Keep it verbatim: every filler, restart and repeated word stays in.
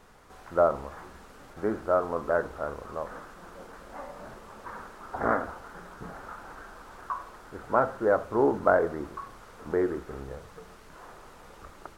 dharma, this dharma, that dharma, no. It must be approved by the Vedic Indian.